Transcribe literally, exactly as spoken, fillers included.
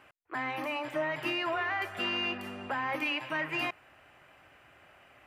My name's Huggy Wuggy, body fuzzy.